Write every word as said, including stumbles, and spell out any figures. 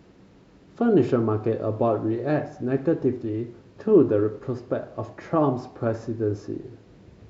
furniture market abroad reacts negatively to the prospect of Trump's presidency